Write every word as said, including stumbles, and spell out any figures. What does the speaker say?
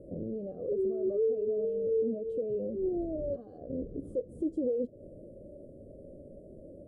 you know, it's more of a cradling, nurturing um, situation.